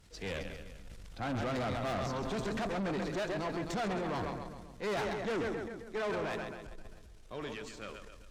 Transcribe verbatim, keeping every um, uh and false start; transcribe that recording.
Here. Time's running out fast. Oh, just a couple of minutes, Jet, and I'll be turning around. Here, you! Get over there! Hold it yourself.